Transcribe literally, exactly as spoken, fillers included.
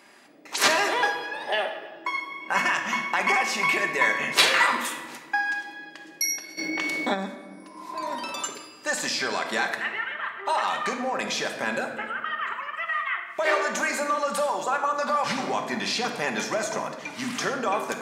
I got you good there. Ouch! This is Sherlock Yak. Ah, good morning, Chef Panda. By all the trees and all the toes, I'm on the go. You walked into Chef Panda's restaurant. You turned off the